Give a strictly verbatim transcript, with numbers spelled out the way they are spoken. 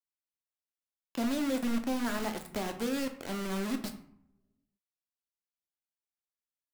كمان لازم نكون على استعداد انه